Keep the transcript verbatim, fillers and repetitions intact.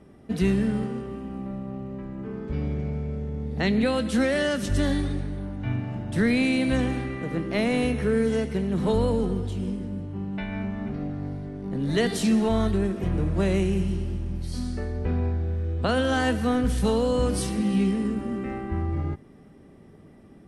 Do and you're drifting, dreaming of an anchor that can hold you and let you wander in the waves a life unfolds for you.